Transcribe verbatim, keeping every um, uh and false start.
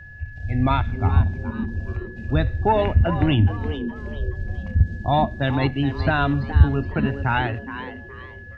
in Moscow with full agreement. Oh, there may be some who will criticize